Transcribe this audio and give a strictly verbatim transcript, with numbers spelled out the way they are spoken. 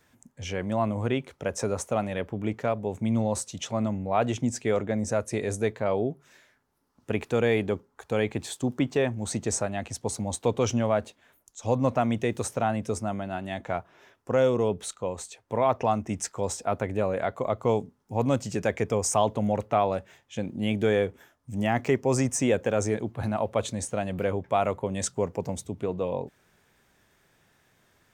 že Milan Uhrík, predseda strany Republika, bol v minulosti členom mládežníckej organizácie es dé ká ú, pri ktorej, do ktorej keď vstúpite, musíte sa nejakým spôsobom stotožňovať s hodnotami tejto strany, to znamená nejaká proeurópskosť, proatlantickosť a tak ďalej. Ako, ako hodnotíte takéto salto mortále, že niekto je v nejakej pozícii a teraz je úplne na opačnej strane brehu, pár rokov neskôr potom vstúpil do